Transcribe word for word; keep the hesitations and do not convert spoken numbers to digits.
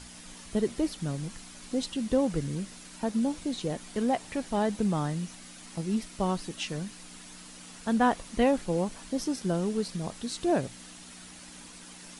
that at this moment Mister Daubeny had not as yet electrified the minds of East Barsetshire, and that therefore Missus Lowe was not disturbed.